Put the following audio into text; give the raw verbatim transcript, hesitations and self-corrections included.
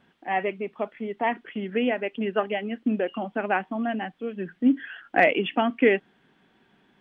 avec des propriétaires privés, avec les organismes de conservation de la nature aussi. Euh, et je pense que